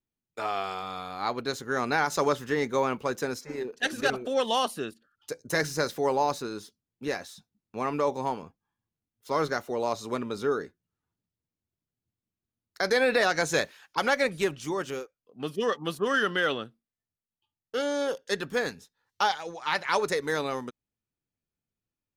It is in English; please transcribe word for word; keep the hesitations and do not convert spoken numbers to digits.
Uh, I would disagree on that. I saw West Virginia go in and play Tennessee. Texas got then, four losses. T- Texas has four losses. Yes, one of them to Oklahoma. Florida's got four losses. One to Missouri. At the end of the day, like I said, I'm not going to give Georgia, Missouri, Missouri or Maryland. Uh, it depends. I, I I would take Maryland over.